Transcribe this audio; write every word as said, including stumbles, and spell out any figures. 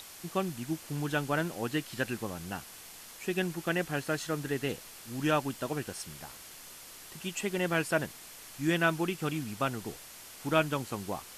링컨 미국 국무장관은 어제 기자들과 만나 최근 북한의 발사 실험들에 대해 우려하고 있다고 밝혔습니다. 특히 최근의 발사는 유엔 안보리 결의 위반으로 불안정성과